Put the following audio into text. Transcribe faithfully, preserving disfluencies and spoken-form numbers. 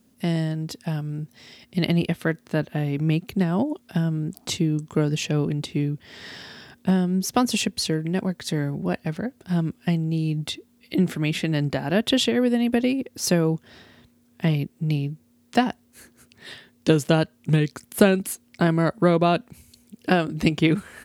And um, in any effort that I make now um, to grow the show into um, sponsorships or networks or whatever, um, I need information and data to share with anybody. So I need that. Does that make sense? I'm a robot. Um, thank you.